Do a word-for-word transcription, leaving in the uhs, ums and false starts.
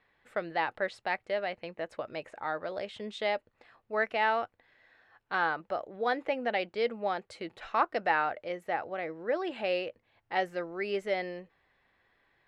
from that perspective. I think that's what makes our relationship work out. Um, but one thing that I did want to talk about is that what I really hate as the reason